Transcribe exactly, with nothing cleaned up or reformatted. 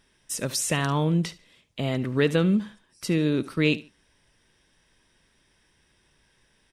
of sound and rhythm to create